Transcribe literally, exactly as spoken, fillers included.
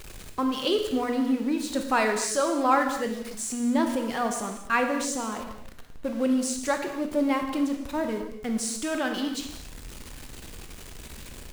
On the eighth morning, he reached a fire so large that he could see nothing else on either side. But when he struck it with the napkins, it parted and stood on each